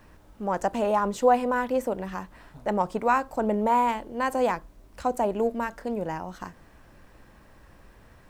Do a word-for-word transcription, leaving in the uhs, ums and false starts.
หมอจะพยายามช่วยให้มากที่สุดนะคะแต่หมอคิดว่าคนเป็นแม่น่าจะอยากเข้าใจลูกมากขึ้นอยู่แล้วค่ะ